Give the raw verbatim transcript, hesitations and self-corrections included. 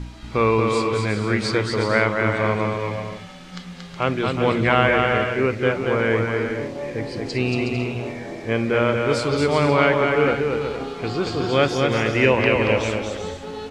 pose and then reset the rafters on them. I'm just one guy that can do it that way. It takes a team, and uh, this was the only way I could do it, because this is less than ideal.